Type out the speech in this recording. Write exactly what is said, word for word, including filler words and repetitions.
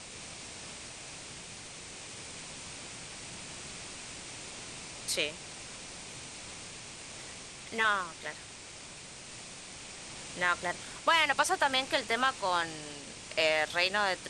Sí. No, claro. No, claro. Bueno, pasa también que el tema con eh, Reino de